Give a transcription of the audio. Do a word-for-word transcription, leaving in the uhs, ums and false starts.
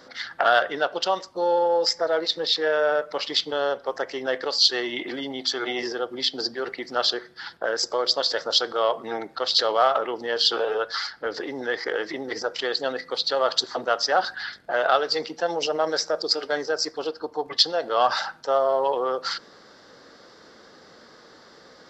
I na początku staraliśmy się, poszliśmy po takiej najprostszej linii, czyli zrobiliśmy zbiórki w naszych społecznościach naszego kościoła, również w innych, w innych zaprzyjaźnionych kościołach czy fundacjach, ale dzięki temu, że mamy status organizacji pożytku publicznego, to